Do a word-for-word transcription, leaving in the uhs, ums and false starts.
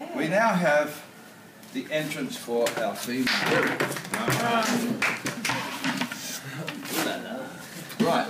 We now have the entrance for our female. Right.